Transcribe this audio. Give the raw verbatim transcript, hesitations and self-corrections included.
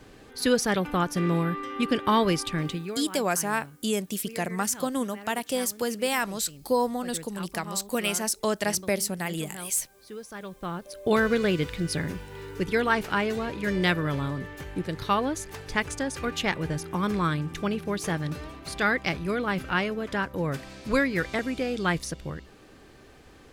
suicidal thoughts and more, you can always turn to your. Y te vas a identificar más con uno para que después veamos cómo nos comunicamos con esas otras personalidades. Suicidal thoughts or a related concern. With Your Life Iowa, you're never alone. You can call us, text us, or chat with us online twenty-four seven. Start at your life iowa dot org. We're your everyday life support.